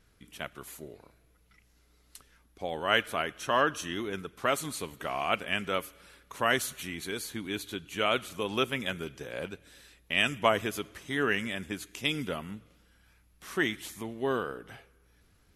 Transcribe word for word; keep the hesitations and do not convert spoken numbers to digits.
chapter four. Paul writes, I charge you in the presence of God and of Christ Jesus, who is to judge the living and the dead, and by his appearing and his kingdom, preach the word.